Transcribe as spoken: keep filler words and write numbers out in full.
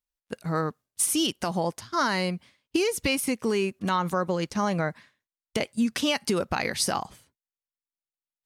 her seat the whole time, he is basically non-verbally telling her that you can't do it by yourself.